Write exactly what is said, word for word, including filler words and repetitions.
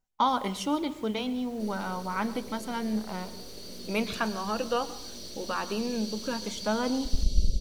اه الشغل الفلاني و... وعندك مثلا آه، منحة النهاردة وبعدين بكرة هتشتغلي.